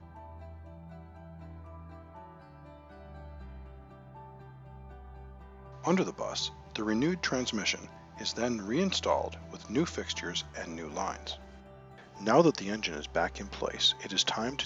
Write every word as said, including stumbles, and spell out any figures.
Under the bus, the renewed transmission is then reinstalled with new fixtures and new lines. Now that the engine is back in place, it is time to